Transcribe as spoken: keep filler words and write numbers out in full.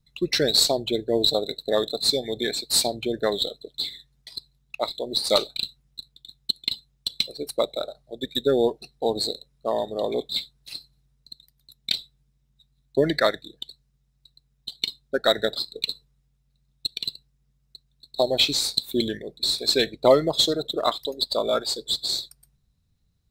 თუ ჩვენ სამჯერ გავზარდეთ გრავიტაცია, მოდი ესეც სამჯერ გავზარდოთ. ახტომის ძალა. ესეც პატარა. მოდი კიდევ ორზე გავამრავლოთ. გონი კარგია. და კარგად ხდება. თამაშის ფილი მოდის. ესე იგი, დავიმახსოვრეთ, რომ ახტომის ძალა არის ექვსი.